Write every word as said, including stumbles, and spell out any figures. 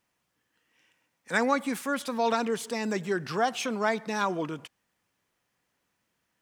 And I want you, first of all, to understand that your direction right now will determine